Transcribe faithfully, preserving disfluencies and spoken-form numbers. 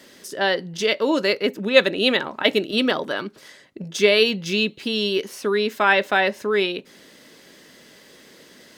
Uh, J- oh, we have an email. I can email them. J G P three five five three